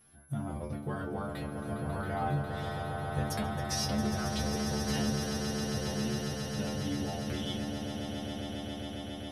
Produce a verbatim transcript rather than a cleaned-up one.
uh, like where I work, R T I, it's got extended actually till ten.